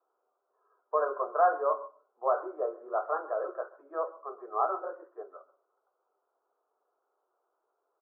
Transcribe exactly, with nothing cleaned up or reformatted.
Por el contrario, Boadilla y Vilafranca del Castillo continuaron resistiendo.